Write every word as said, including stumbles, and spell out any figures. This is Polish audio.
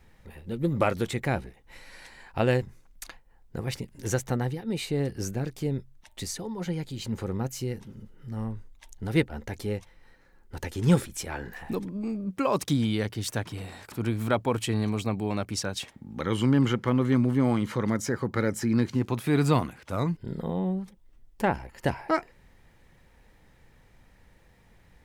No, bardzo ciekawy. Ale no właśnie, zastanawiamy się z Darkiem, czy są może jakieś informacje, no, no wie pan, takie, no takie nieoficjalne. No, plotki jakieś takie, których w raporcie nie można było napisać. Rozumiem, że panowie mówią o informacjach operacyjnych niepotwierdzonych, tak? No, tak, tak. A